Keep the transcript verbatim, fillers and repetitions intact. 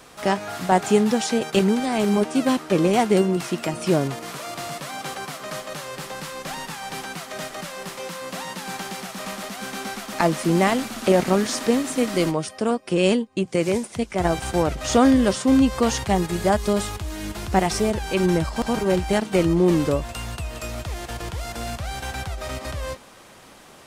batiéndose en una emotiva pelea de unificación. Al final, Errol Spence demostró que él y Terence Crawford son los únicos candidatos para ser el mejor welter del mundo.